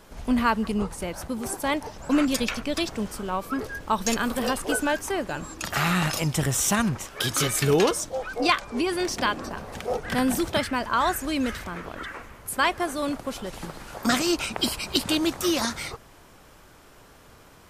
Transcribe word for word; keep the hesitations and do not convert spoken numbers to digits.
und haben genug Selbstbewusstsein, um in die richtige Richtung zu laufen, auch wenn andere Huskies mal zögern. Ah, interessant. Geht's jetzt los? Ja, wir sind startklar. Dann sucht euch mal aus, wo ihr mitfahren wollt. Zwei Personen pro Schlitten. Marie, ich, ich gehe mit dir.